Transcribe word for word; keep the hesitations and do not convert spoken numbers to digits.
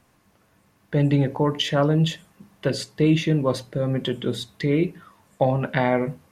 Pending a court challenge, the station was permitted to stay on-air.